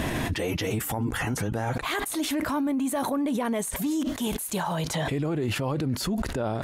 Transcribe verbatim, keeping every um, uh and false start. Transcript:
J J vom Prenzlberg. Herzlich willkommen in dieser Runde, Jannis. Wie geht's dir heute? Hey Leute, ich war heute im Zug, da